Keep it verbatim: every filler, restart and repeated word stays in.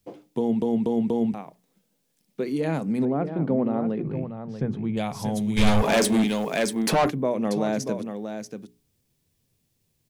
boom, boom, boom, boom, pow. But yeah, I mean, a lot's yeah, been going, I mean, on, lately going on lately since we got since home. We got, you know, as we you know, as we talked about in our last episode. In our last episode.